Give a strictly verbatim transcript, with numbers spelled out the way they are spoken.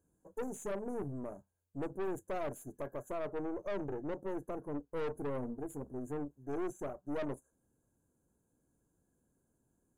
Ella misma no puede estar, si está casada con un hombre, no puede estar con otro hombre, es una prohibición de ella, digamos,